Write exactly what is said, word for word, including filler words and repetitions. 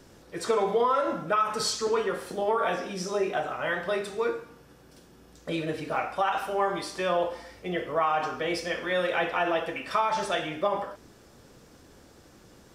It's going to, one, not destroy your floor as easily as iron plates would. Even if you got a platform, you still, in your garage or basement, really, I, I like to be cautious, I use bumper.